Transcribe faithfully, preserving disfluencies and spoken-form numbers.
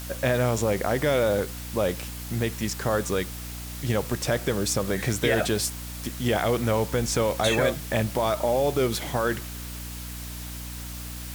And I was like, I gotta like make these cards like, you know, protect them or something, because they're yeah. just yeah out in the open. So I sure. went and bought all those hard